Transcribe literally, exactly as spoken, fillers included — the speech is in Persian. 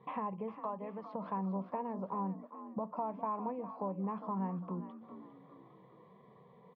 هرگز قادر به سخن گفتن از آن با کارفرمای خود نخواهند بود.